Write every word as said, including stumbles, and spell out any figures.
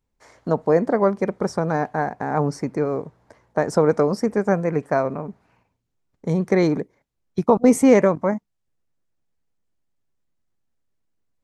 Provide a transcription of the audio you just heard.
No puede entrar cualquier persona a, a un sitio, ta- sobre todo un sitio tan delicado, ¿no? Es increíble. ¿Y cómo hicieron, pues?